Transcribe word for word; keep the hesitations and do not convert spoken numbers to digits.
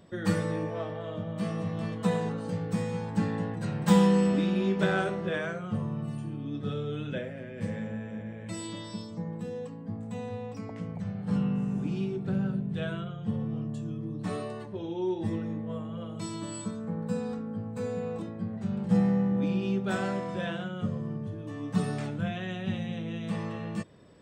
worthy ones. We bow down to the Lamb. We bow down to the Holy One. We bow down